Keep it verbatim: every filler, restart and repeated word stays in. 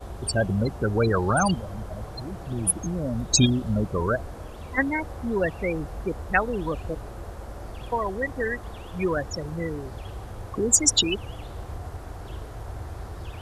which had to make their way around them as troops moved in to make a wreck. And that's U S A's Skip Kelly report. For Winters, U S A News. This is Chief.